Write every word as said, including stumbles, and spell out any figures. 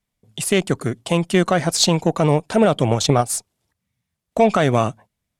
異性局研究開発振興課の田村と申します。今回は